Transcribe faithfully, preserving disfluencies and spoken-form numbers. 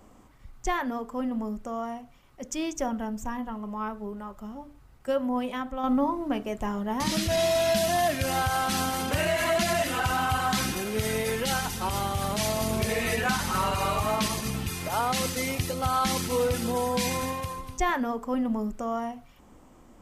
cha nó khôi là mù tôi chỉ chọn làm sai rằng là mọi vụ nó có cơ môi áp lo nón mày cái tàu đó cha nó khôi là mù tôi